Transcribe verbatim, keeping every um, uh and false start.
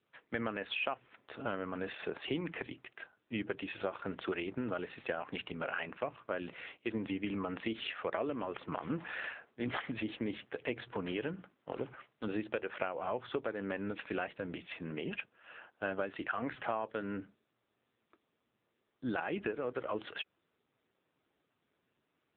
Wenn man es schafft, wenn man es hinkriegt, über diese Sachen zu reden, weil es ist ja auch nicht immer einfach, weil irgendwie will man sich, vor allem als Mann, will man sich nicht exponieren, oder? Und das ist bei der Frau auch so, bei den Männern vielleicht ein bisschen mehr, weil sie Angst haben, leider, oder als